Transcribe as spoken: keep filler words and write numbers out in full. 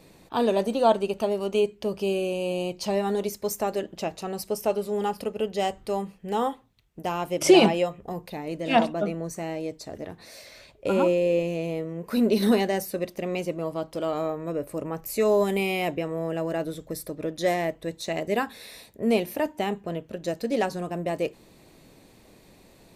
Allora, ti ricordi che ti avevo detto che ci avevano rispostato, cioè ci hanno spostato su un altro progetto, no? Da Sì, febbraio, ok, della roba dei certo. musei, eccetera. Ah, E quindi noi adesso per tre mesi abbiamo fatto la, vabbè, formazione, abbiamo lavorato su questo progetto, eccetera. Nel frattempo, nel progetto di là sono cambiate